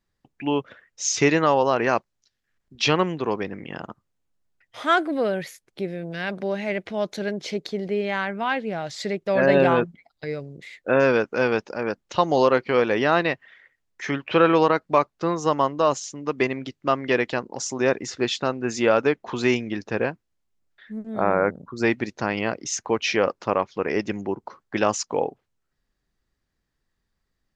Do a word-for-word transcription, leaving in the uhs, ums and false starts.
Mutlu, serin havalar ya, canımdır o benim ya. Hogwarts gibi mi? Bu Harry Potter'ın çekildiği yer var ya, sürekli orada Evet, yağmur yağıyormuş. evet, evet, evet. Tam olarak öyle. Yani kültürel olarak baktığın zaman da aslında benim gitmem gereken asıl yer İsveç'ten de ziyade Kuzey İngiltere, Ee, Hmm. Kuzey Britanya, İskoçya tarafları, Edinburgh, Glasgow.